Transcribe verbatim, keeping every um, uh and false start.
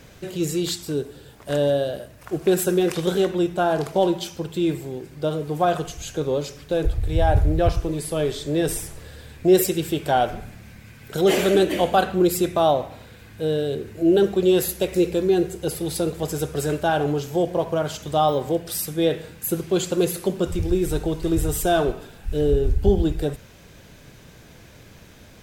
Que existe uh, o pensamento de reabilitar o polidesportivo da, do bairro dos Pescadores, portanto, criar melhores condições nesse, nesse edificado. Relativamente ao Parque Municipal, uh, não conheço tecnicamente a solução que vocês apresentaram, mas vou procurar estudá-la, vou perceber se depois também se compatibiliza com a utilização uh, pública